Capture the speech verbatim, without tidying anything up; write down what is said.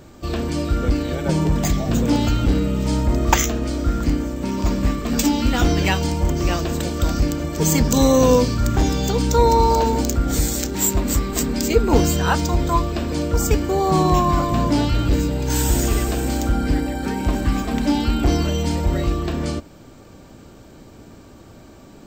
Là, regarde, regarde, tonton. C'est beau. Tonton. C'est beau ça, tonton. C'est beau.